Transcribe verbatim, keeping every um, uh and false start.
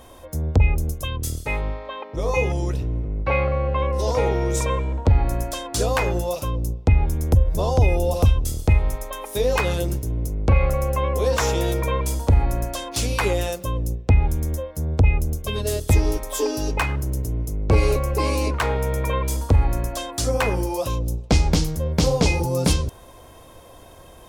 Road, close, no more feeling, wishing, cheating. Give me that toot toot, beep beep. Road, close.